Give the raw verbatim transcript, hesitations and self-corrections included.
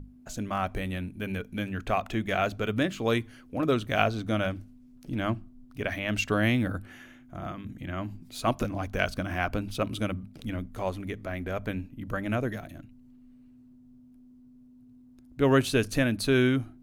in my opinion, than the, than your top two guys. But eventually, one of those guys is going to, you know, get a hamstring or, um, you know, something like that's going to happen. Something's going to, you know, cause them to get banged up, and you bring another guy in. Bill Rich says ten and two.